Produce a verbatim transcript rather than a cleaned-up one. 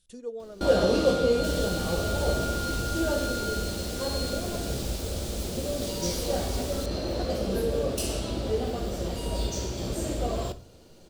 two to one on the